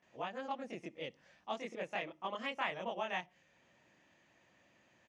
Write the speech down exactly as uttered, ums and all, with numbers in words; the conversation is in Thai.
ว่าถ้าเขาเป็นสี่สิบเอ็ดเอาสี่สิบเอ็ดใส่เอามาให้ใส่แล้วบอกว่าอะไร